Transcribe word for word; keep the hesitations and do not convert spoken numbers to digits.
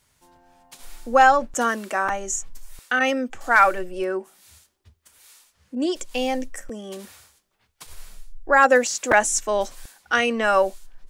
Well done, guys. I'm proud of you. Neat and clean. Rather stressful, I know,